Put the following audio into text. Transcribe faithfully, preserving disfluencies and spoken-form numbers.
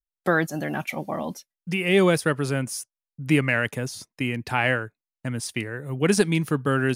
birds in their natural world. The A O S represents the Americas, the entire hemisphere. What does it mean for birders